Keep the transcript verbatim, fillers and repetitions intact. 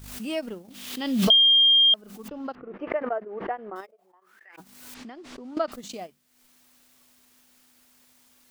ದೇವ್ರು ನನ್ನ ಅವ್ರ ಕುಟುಂಬಕ್ಕೆ ರುಚಿಕರವಾದ ಊಟ ಮಾಡಿದ ನಂತರ ನಂಗೆ ತುಂಬಾ ಖುಷಿ ಆಯ್ತು.